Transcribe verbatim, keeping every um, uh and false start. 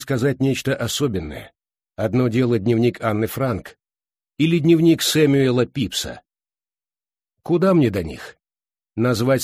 сказать нечто особенное. Одно дело дневник Анны Франк или дневник Сэмюэла Пипса. Куда мне до них? Назвать